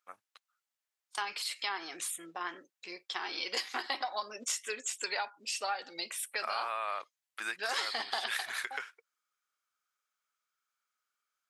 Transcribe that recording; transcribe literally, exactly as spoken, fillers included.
Sen küçükken yemişsin. Ben büyükken yedim. Onu çıtır çıtır yapmışlardı Meksika'da. Aa, bir de kızarmış.